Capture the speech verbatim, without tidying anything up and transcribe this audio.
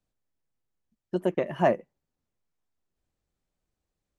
ちょっとだけ、はい。